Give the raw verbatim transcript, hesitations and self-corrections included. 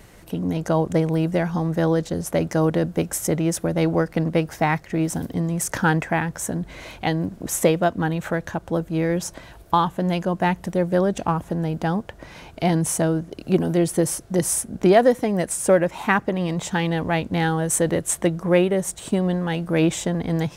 They go, they leave their home villages, they go to big cities where they work in big factories and in these contracts and, and save up money for a couple of years. Often they go back to their village, often they don't. And so, you know, there's this, this, the other thing that's sort of happening in China right now is that it's the greatest human migration in the